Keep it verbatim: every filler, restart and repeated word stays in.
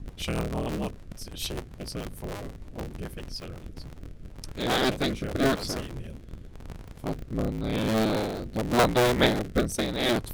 köra annat chip och sen få O G fixa det liksom. Ja, jag tänkte på det också. För att man, de blandar ju med bensin i ett